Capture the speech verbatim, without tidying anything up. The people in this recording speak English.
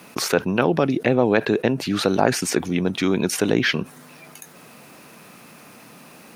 that nobody ever read the end-user license agreement during installation.